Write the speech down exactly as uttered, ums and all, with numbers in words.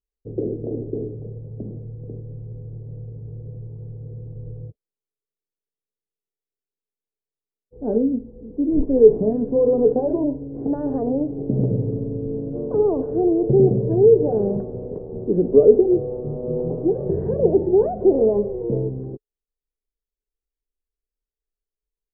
Honey, did you see the camcorder on the table? No, honey. Oh, honey, it's in the freezer. Is it broken? No, honey, it's working.